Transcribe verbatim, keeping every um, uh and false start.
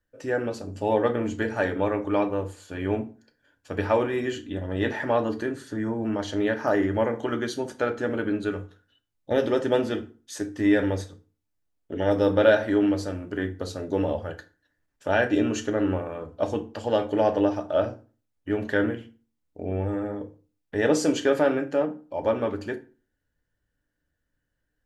أيام مثلًا، فهو الراجل مش بيلحق يمرّن كل عضلة في يوم، فبيحاول يش يعني يلحم عضلتين في يوم عشان يلحق يمرّن كل جسمه في التلات أيام اللي بينزلهم. أنا دلوقتي بانزل ست أيام مثلًا، ما عدا باريّح يوم مثلًا break مثلًا جمعة أو حاجة، فعادي إيه المشكلة أمّا آخُد تاخُد على كل عضلة حقّها يوم كامل. وهي بس المشكلة فعلًا إن أنت عقبال ما بتلِف